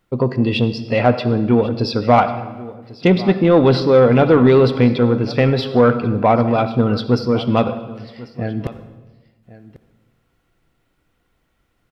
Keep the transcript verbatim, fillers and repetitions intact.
difficult conditions they had to endure to survive. James McNeill Whistler, another realist painter with his famous work in the bottom left known as Whistler's Mother. And